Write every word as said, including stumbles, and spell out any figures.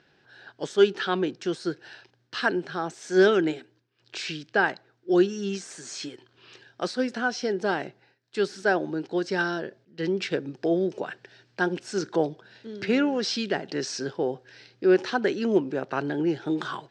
哦，所以他们就是判他十二年，取代唯一死刑。啊，所以他现在就是在我们国家人权博物馆当志工。佩洛西来的时候，因为他的英文表达能力很好，